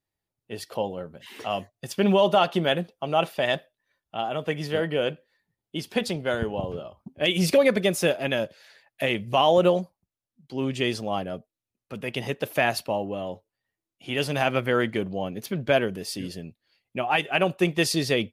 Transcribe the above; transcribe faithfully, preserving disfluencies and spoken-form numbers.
is Cole Irvin. Um, it's been well documented. I'm not a fan. Uh, I don't think he's very good. He's pitching very well, though. He's going up against a, an, a, a volatile Blue Jays lineup, but they can hit the fastball well. He doesn't have a very good one. It's been better this season. You know, I, I don't think this is a